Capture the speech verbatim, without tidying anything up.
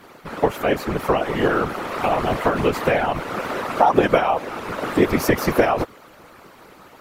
of course facing the front here. Um, I'll turn this down, probably about fifty, sixty thousand.